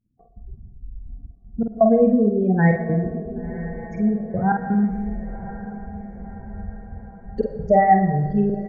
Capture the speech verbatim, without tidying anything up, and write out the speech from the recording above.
มันก็ไม่ได้ดูมีอะไรที่ว่าจดแจ้งเหมือนที่